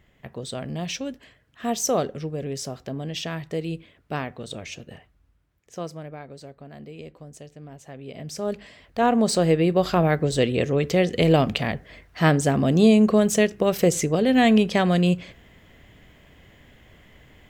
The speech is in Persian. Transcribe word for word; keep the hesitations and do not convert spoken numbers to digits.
برگزار نشد، هر سال روبروی ساختمان شهرداری برگزار شده. سازمان برگزار کننده یک کنسرت مذهبی امسال در مصاحبه‌ای با خبرگزاری رویترز اعلام کرد همزمانی این کنسرت با فستیوال رنگین کمانی